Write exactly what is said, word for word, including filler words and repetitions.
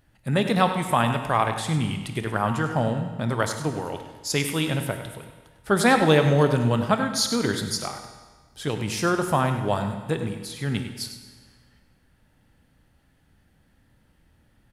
and they can help you find the products you need to get around your home and the rest of the world safely and effectively. For example, they have more than one hundred scooters in stock, so you'll be sure to find one that meets your needs.